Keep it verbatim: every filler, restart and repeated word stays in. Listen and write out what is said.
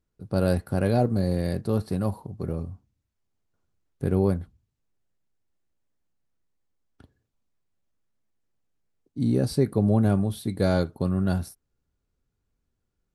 para descargarme todo este enojo, pero, pero bueno. Y hace como una música con unas